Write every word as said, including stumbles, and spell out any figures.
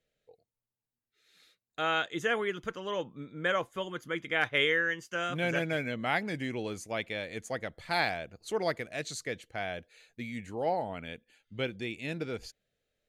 Uh, is that where you put the little metal filaments to make the guy hair and stuff? No, is no, that... no, no. Magnadoodle is like a, it's like a pad, sort of like an Etch-a-Sketch pad that you draw on it, but at the end of the